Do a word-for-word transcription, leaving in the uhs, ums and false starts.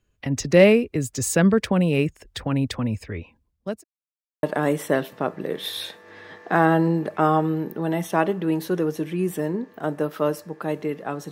And today is December twenty-eighth, twenty twenty-three. Let's. That I self-publish. And um, when I started doing so, there was a reason. Uh, the first book I did, I was a